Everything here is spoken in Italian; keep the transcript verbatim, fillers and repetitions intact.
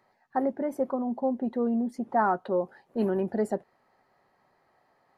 Alle prese con un compito inusitato in un'impresa